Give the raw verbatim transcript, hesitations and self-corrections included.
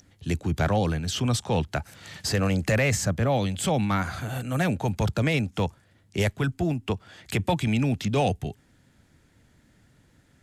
le cui parole nessuno ascolta, se non interessa però, insomma, non è un comportamento. E a quel punto che pochi minuti dopo